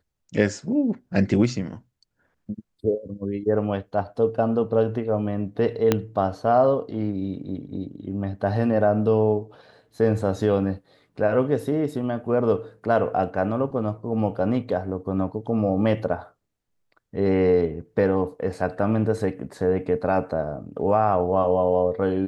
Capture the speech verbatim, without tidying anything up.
Es uh, antiguísimo. Guillermo, Guillermo, estás tocando prácticamente el pasado y, y- y- y me estás generando sensaciones. Claro que sí, sí me acuerdo. Claro, acá no lo conozco como canicas, lo conozco como metras. Eh, pero exactamente sé, sé de qué trata. Wow, wow, wow, wow.